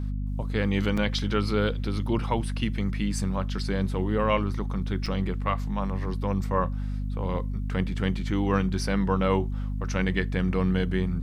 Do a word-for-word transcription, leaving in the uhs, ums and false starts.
Okay, and even actually there's a there's a good housekeeping piece in what you're saying. So we are always looking to try and get profit monitors done for, so twenty twenty-two, we're in December now, we're trying to get them done maybe in